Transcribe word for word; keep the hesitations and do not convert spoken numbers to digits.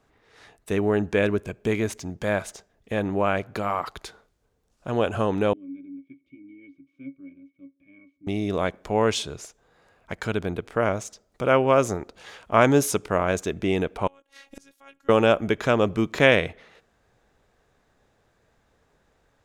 They were in bed with the biggest and best, and why gawked. I went home knowing that in the fifteen years that separated us, they'll pass me like Porsches. I could have been depressed, but I wasn't. I'm as surprised at being a poet as if I'd grown up and become a bouquet.